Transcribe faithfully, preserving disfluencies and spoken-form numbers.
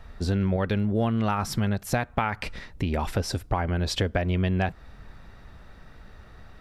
In more than one last-minute setback, the office of Prime Minister Benjamin Netanyahu